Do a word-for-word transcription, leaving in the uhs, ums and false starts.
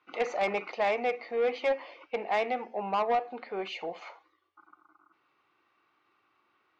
ist eine kleine Kirche in einem ummauerten Kirchhof.